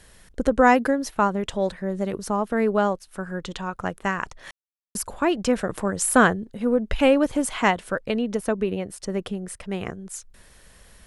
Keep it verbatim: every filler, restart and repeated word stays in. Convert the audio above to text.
But the bridegroom's father told her that it was all very well for her to talk like that. It was quite different for his son, who would pay with his head for any disobedience to the king's commands.